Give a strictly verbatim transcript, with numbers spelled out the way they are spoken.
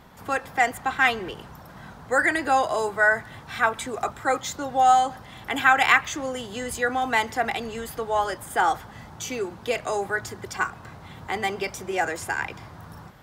foot fence behind me. We're gonna go over how to approach the wall and how to actually use your momentum and use the wall itself to get over to the top and then get to the other side.